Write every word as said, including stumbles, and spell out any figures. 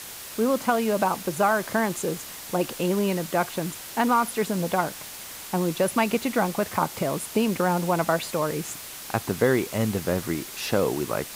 We will tell you about bizarre occurrences like alien abductions and monsters in the dark. And we just might get you drunk with cocktails themed around one of our stories. At the very end of every show, we like